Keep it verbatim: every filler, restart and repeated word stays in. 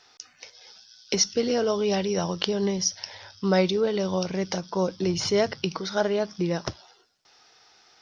Espeleologiari dagokionez, Mariuelegorretako leizeak ikusgarriak dira.